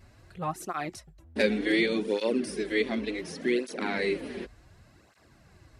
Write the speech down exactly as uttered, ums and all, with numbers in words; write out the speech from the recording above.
last night? I'm very overwhelmed. It's a very humbling experience. I